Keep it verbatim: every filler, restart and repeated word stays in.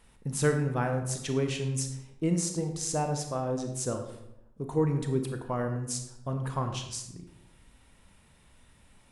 In certain violent situations, instinct satisfies itself, according to its requirements, unconsciously.